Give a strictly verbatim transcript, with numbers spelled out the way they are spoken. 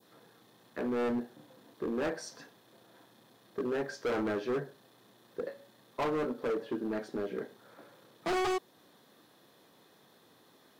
And then the next, the next uh, measure, the, I'll go ahead and play it through the next measure.